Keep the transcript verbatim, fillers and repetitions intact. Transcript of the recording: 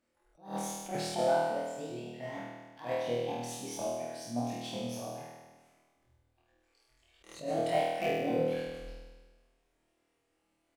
Let's first start off with the uh, I K M C solver, so multi-chain solver. So we'll type create node.